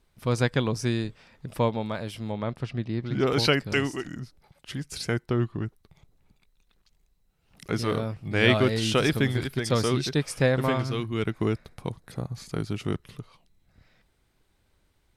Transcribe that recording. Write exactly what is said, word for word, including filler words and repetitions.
Vor sagen, höre ich im Fall Moment, ist im Moment fast mein Lieblingspodcast. Ja, ist halt die Schweizer sind auch gut. Also, ja, nein, ja, gut, ey, schon, ich finde es so, so, so ein guter Podcast, also ist wirklich.